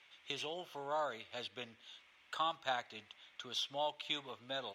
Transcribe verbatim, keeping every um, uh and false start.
His old Ferrari has been compacted to a small cube of metal